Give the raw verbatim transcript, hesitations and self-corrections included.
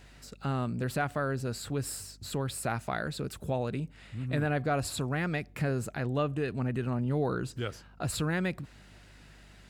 Um, their sapphire is a Swiss source sapphire, so it's quality. Mm-hmm. And then I've got a ceramic because I loved it when I did it on yours. Yes. A ceramic